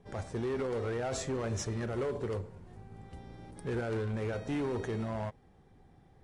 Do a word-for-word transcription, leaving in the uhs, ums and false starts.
pastelero reacio a enseñar al otro, era el negativo que no